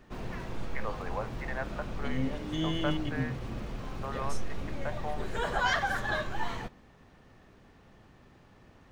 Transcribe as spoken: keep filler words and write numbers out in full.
Que los dos igual tienen altas probabilidades, no obstante, solo es que están como...